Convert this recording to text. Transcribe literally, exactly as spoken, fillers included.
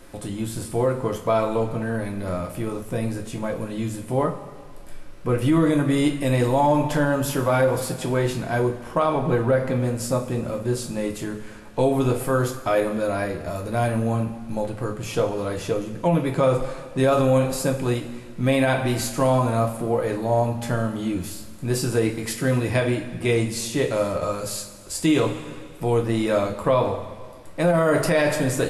Uses for it, of course, bottle opener and uh, a few other things that you might want to use it for. But if you were going to be in a long-term survival situation, I would probably recommend something of this nature over the first item that I, uh, the nine in one multi-purpose shovel that I showed you, only because the other one simply may not be strong enough for a long-term use. And this is a extremely heavy gauge sh uh, uh, steel for the uh, Crowell. And there are attachments that